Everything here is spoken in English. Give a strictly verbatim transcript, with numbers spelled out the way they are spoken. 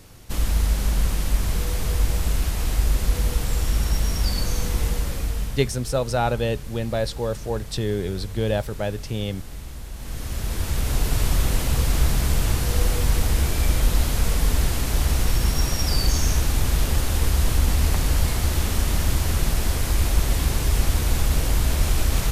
Digs themselves out of it, win by a score of four to two. It was a good effort by the team.